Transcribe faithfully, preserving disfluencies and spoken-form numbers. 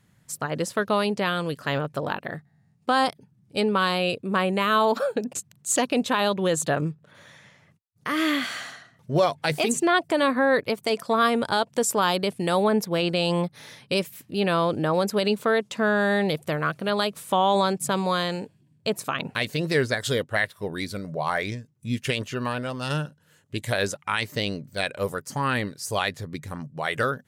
Slide is for going down. We climb up the ladder. But in my my now second child wisdom, ah, well, I think it's not going to hurt if they climb up the slide if no one's waiting, if, you know, no one's waiting for a turn, if they're not going to, like, fall on someone. It's fine. I think there's actually a practical reason why you changed your mind on that, because I think that over time, slides have become wider